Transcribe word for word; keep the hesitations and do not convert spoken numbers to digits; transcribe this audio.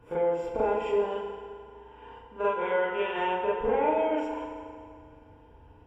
First Passion, the Virgin and the Prayers.